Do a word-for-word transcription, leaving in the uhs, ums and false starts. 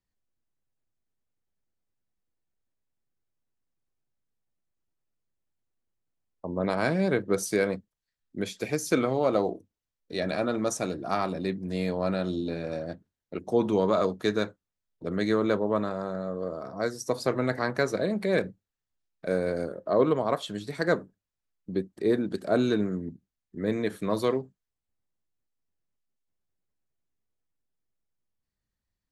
طب ما انا عارف، بس يعني مش تحس اللي هو لو، يعني انا المثل الاعلى لابني وانا ال- القدوه بقى وكده، لما يجي يقول لي يا بابا انا عايز استفسر منك عن كذا ايا كان، آه، اقول له ما اعرفش، مش دي حاجه بتقل بتقلل مني في نظره؟